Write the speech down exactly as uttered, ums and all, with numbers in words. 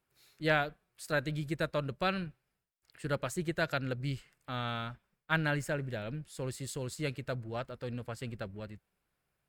ya strategi kita tahun depan sudah pasti kita akan lebih uh, analisa lebih dalam solusi-solusi yang kita buat atau inovasi yang kita buat itu.